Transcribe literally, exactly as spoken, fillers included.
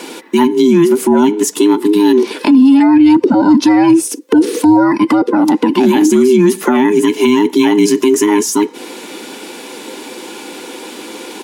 That years before like this came up again. And he already apologized before it got brought up again. Yes, those years prior, he's like, hey, yeah, these are things that I was like...